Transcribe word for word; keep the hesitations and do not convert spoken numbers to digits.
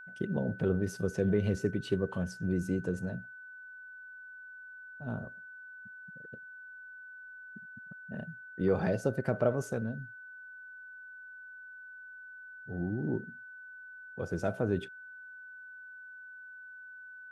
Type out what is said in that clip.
Que bom, pelo visto você é bem receptiva com as visitas, né? Ah, é. E o resto fica para você, né? Uh, você sabe fazer, tipo,